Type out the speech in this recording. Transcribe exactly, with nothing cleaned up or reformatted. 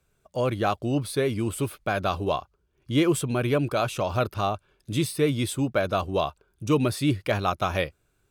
اور یعقوب سے یوسف پیدا ہوا، یہ اس مریم کا شوہر تھا جس سے یسوع پیدا ہوا جو مسیح کہلاتا ہے۔